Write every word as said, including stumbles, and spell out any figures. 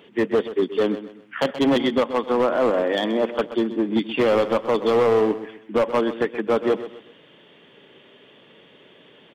دەستێکم خەتی مەجی داخوازەوە ئەوە یعنی ئەف خەتی دیچیەوە داخوازەوە و داخوازی سەکردات